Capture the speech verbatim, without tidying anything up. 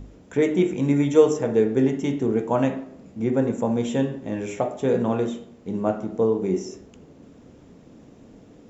creative individuals have the ability to reconnect given information and restructure knowledge in multiple ways